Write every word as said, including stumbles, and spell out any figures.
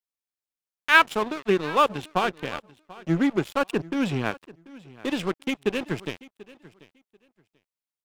Absolutely love this podcast. You read with such enthusiasm. It is what keeps it interesting.